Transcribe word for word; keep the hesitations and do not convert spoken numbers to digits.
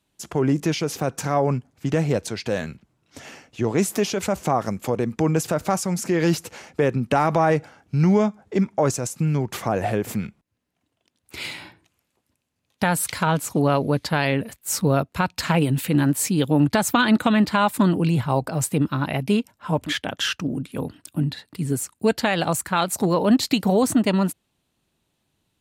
politisches Vertrauen wiederherzustellen. Juristische Verfahren vor dem Bundesverfassungsgericht werden dabei nur im äußersten Notfall helfen. Das Karlsruher Urteil zur Parteienfinanzierung. Das war ein Kommentar von Uli Haug aus dem A R D Hauptstadtstudio. Und dieses Urteil aus Karlsruhe und die großen Demonstrationen